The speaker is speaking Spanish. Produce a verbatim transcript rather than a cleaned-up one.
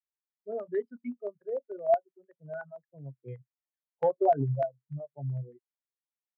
Bueno, de hecho sí encontré, pero haz de cuenta que nada más como que foto al lugar, no como de